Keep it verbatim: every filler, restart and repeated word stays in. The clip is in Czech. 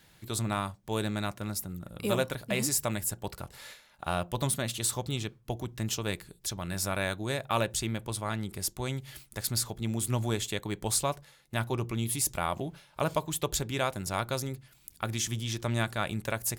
To znamená, pojedeme na tenhle ten veletrh a jestli se tam nechce potkat. A potom jsme ještě schopni, že pokud ten člověk třeba nezareaguje, ale přijme pozvání ke spojení, tak jsme schopni mu znovu ještě jakoby poslat nějakou doplňující zprávu, ale pak už to přebírá ten zákazník a když vidí, že tam nějaká interakce,